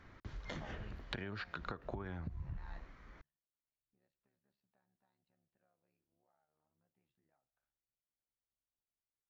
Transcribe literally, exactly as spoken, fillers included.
Tresca какое? I després de setanta anys em trobo igual, al mateix lloc.